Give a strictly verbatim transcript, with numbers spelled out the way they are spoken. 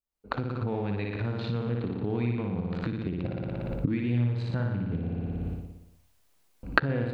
各方面で監視の目と包囲網を作っていたウィリアム・スタンリーでも、かや